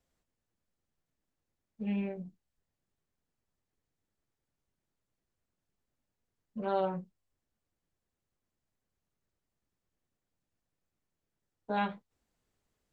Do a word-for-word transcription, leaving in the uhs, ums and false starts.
مم. اه. صح.